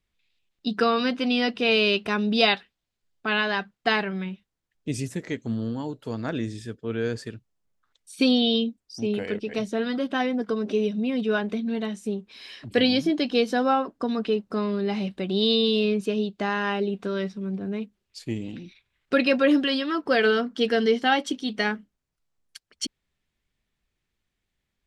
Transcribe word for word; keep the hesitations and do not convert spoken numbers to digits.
y cómo me he tenido que cambiar para adaptarme. Hiciste que como un autoanálisis, se podría decir. Sí, Ok, sí, porque ok. casualmente estaba viendo como que, Dios mío, yo antes no era así. Pero yo Ujú. siento que eso va como que con las experiencias y tal y todo eso, ¿me entendés? Sí. Porque, por ejemplo, yo me acuerdo que cuando yo estaba chiquita,